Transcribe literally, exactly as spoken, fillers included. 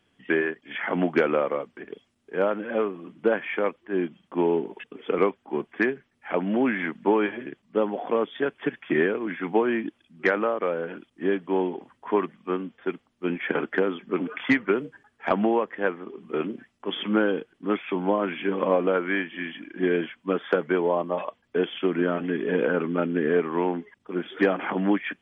بحمو قلارة به يعني ده شرط جو سرقوتي حموج بوي ديمقراطية تركيا وجبوي قلارة يجو كرد بن ترك بن شركاز بن كيبن حموك هبن قسم مسلمان جالاوي مسابي وانا السورياني ارمني الروم كريستيان حموش